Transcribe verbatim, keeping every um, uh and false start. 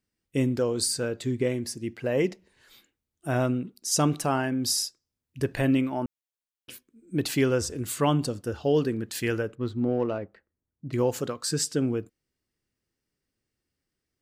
in those uh, two games that he played. Um, sometimes, depending on midfielders in front of the holding midfielder, it was more like the orthodox system with